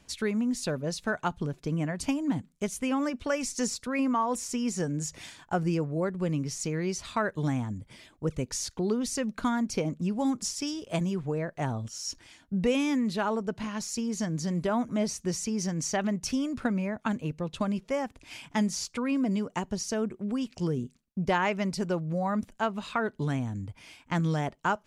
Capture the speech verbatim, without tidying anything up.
streaming service for uplifting entertainment. It's the only place to stream all seasons of the award-winning series Heartland, with exclusive content you won't see anywhere else. Binge all of the past seasons and don't miss the season seventeen premiere on April twenty-fifth, and stream a new episode weekly. Dive into the warmth of Heartland and let Up